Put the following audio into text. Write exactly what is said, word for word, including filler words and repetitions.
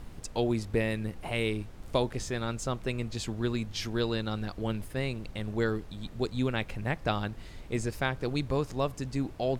it's always been, hey, focus in on something and just really drill in on that one thing. And where y- what you and I connect on is the fact that we both love to do all